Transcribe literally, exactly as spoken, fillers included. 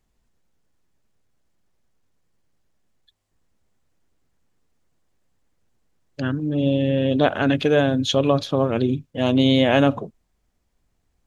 يا عم لا، انا كده ان شاء الله هتفرج عليه يعني. انا